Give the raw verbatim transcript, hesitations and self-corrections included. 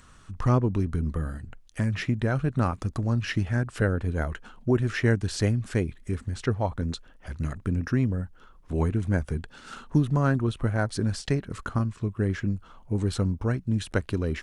had probably been burned, and she doubted not that the ones she had ferreted out would have shared the same fate if Mister Hawkins had not been a dreamer, void of method, whose mind was perhaps in a state of conflagration over some bright new speculation